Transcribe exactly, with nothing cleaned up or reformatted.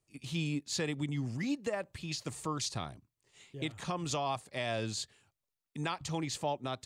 he said when you read that piece the first time, yeah. it comes off as not Tony's fault, not